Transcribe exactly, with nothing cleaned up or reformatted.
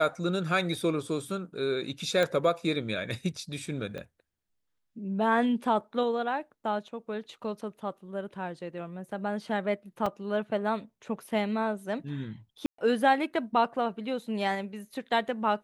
Tatlının hangisi olursa olsun e, ikişer tabak yerim yani hiç düşünmeden. Ben tatlı olarak daha çok böyle çikolatalı tatlıları tercih ediyorum. Mesela ben şerbetli tatlıları falan çok sevmezdim. Hmm. Ki özellikle baklava biliyorsun yani biz Türklerde